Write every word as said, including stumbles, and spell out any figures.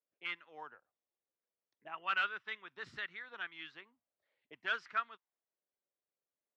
in order. Now, one other thing with this set here that I'm using, it does come with